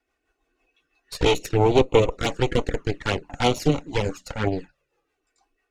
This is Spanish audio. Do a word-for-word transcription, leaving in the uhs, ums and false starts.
Se distribuye por África tropical, Asia y Australia.